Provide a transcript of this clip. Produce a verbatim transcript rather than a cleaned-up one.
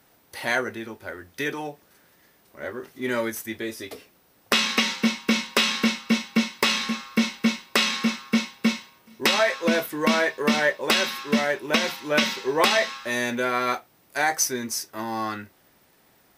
paradiddle, paradiddle, whatever. You know, it's the basic. Right, left, right, right, left, right, left, left, right, and uh, accents on